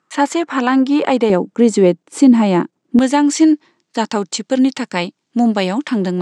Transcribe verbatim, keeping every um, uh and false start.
सासे फालांगि आयदायाव ग्रेजुवेट सिन्हाया मोजांसिन जाथावथिफोरनि थाखाय मुम्बाइआव थांदोंमोन।